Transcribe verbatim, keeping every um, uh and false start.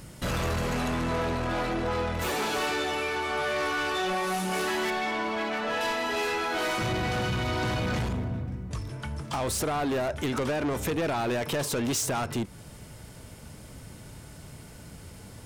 Australia, il governo federale ha chiesto agli stati